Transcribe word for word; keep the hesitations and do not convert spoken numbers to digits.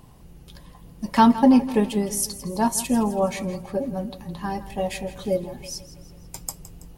The company produced industrial washing equipment and high pressure cleaners.